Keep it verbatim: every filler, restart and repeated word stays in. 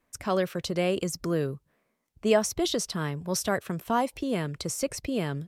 color for today is blue. The auspicious time will start from five p m to six p m